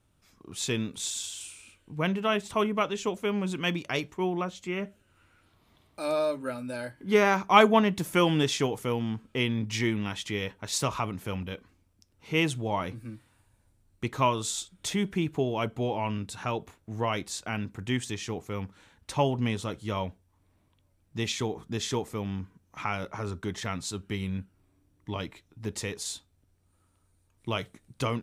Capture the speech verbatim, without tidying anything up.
since... When did I tell you about this short film? Was it maybe April last year? Uh, around there. Yeah, I wanted to film this short film in June last year. I still haven't filmed it. Here's why. Mm-hmm. Because two people I brought on to help write and produce this short film told me, it's like, yo, this short this short film ha- has a good chance of being, like, the tits. Like, don't